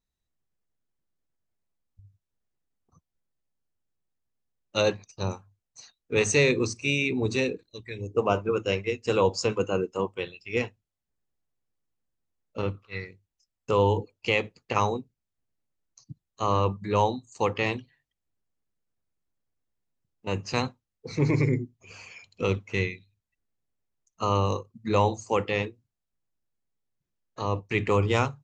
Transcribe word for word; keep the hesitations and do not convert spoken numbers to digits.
अच्छा, वैसे उसकी मुझे, ओके वो तो बाद में बताएंगे, चलो ऑप्शन बता देता हूँ पहले, ठीक है। ओके, तो केप टाउन, ब्लोम फोर्टेन। अच्छा। Okay, Blom फोर्टेन, Pretoria,